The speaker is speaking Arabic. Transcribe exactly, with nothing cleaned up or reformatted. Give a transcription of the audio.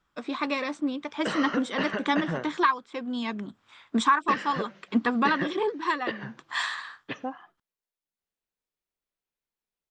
في حاجة رسمي أنت تحس إنك مش قادر تكمّل فتخلع وتسيبني يا ابني، مش هاعرف أوصل لك، أنت في بلد غير البلد. صح.